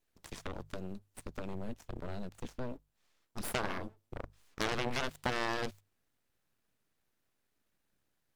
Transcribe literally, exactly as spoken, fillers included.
přišel ten světelný meč, nebo ne, nepřišel. Přišel, ale vím, že v té